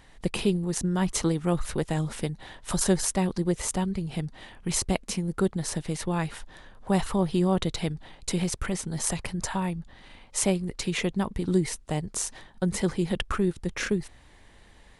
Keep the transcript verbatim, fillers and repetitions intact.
The king was mightily wroth with Elphin for so stoutly withstanding him, respecting the goodness of his wife, wherefore he ordered him to his prison a second time, saying that he should not be loosed thence until he had proved the truth.